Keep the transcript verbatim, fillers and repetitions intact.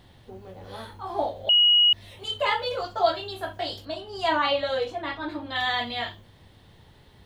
รู้เหมือนกันว่าโอ้โหนี่แก้มไม่รู้ตัวไม่มีสติไม่มีอะไรเลยใช่ไหมตอนทำงานเนี่ย